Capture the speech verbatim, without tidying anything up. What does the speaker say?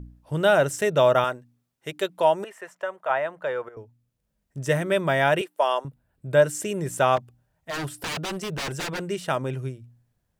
हुन अरिसे दौरानि हिक क़ौमी सिस्टम क़ाइमु कयो वियो, जंहिं में मयारी फ़ार्म दर्सी निसाब ऐं उस्तादनि जी दर्जाबंदी शामिल हुई।